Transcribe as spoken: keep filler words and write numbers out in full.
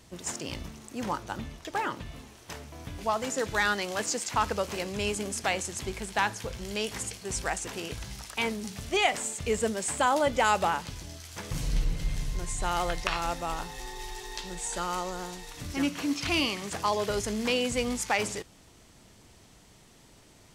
to steam. You want them to brown. While these are browning, let's just talk about the amazing spices because that's what makes this recipe. And this is a masala daba. Masala daba, masala. And it contains all of those amazing spices.